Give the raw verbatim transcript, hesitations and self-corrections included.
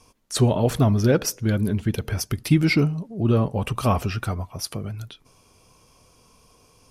Zur Aufnahme selbst werden entweder perspektivische oder orthografische Kameras verwendet.